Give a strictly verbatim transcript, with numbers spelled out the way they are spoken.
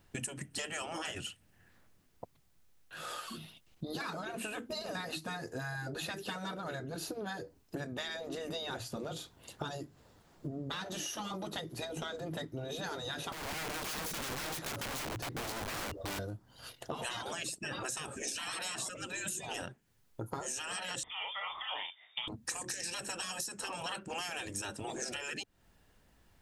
Ütopik geliyor mu? Hayır. Ya ölümsüzlük değil de işte e, dış etkenlerden ölebilirsin ve böyle derin cildin yaşlanır. Hani bence şu an bu tek, senin söylediğin teknoloji yani yaşam yani. Ama, ya ama işte mesela hücreler yaşlanır diyorsun ya. Hücreler yaşlanır. Kök hücre tedavisi tam olarak buna yönelik zaten. O hücreleri